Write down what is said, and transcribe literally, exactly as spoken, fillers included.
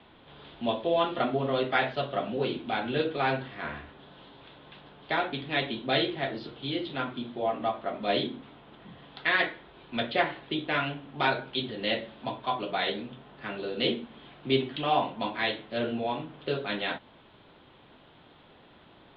một con from buôn rồi bài sập from mũi bàn lược lang hà các bị ngày tỷ bấy theo sự phía cho năm pipon đọc from bấy ai mà cha ti tăng bằng internet bằng cọp là bài hàng lớn ấy miền non bằng ai ơn món tớp à nhạt